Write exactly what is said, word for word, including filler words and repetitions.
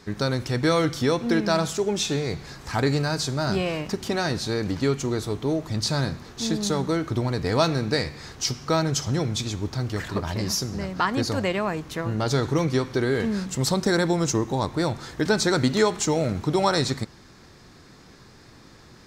일단은 개별 기업들 음. 따라서 조금씩 다르긴 하지만 예. 특히나 이제 미디어 쪽에서도 괜찮은 실적을 음. 그동안에 내왔는데 주가는 전혀 움직이지 못한 기업들이 그렇게요. 많이 있습니다. 네, 많이 또 내려와 있죠. 음, 맞아요. 그런 기업들을 음. 좀 선택을 해보면 좋을 것 같고요. 일단 제가 미디어 업종 그동안에 이제